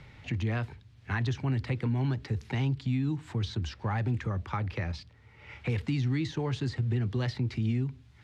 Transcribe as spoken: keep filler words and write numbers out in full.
Mister Jeff, and I just want to take a moment to thank you for subscribing to our podcast. Hey, if these resources have been a blessing to you,